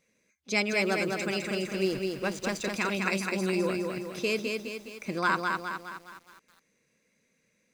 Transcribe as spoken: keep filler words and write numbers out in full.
January eleventh, twenty twenty-three, Westchester County High School, New York. Kid, kidlap.